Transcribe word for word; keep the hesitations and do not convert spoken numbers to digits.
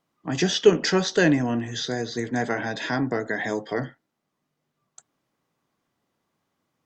I just don't trust anyone who says they've never had Hamburger Helper.